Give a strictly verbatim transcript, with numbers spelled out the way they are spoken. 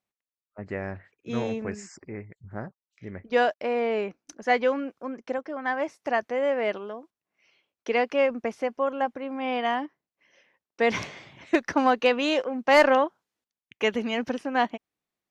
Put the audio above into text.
Allá, no, Y mm, pues, eh, ajá, dime. yo, eh, o sea, yo un, un- creo que una vez traté de verlo, creo que empecé por la primera, pero como que vi un perro que tenía el personaje